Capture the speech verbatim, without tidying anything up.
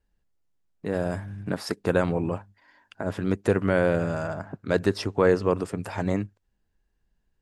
يا نفس الكلام والله. انا في الميد ترم ما اديتش كويس برضو في امتحانين.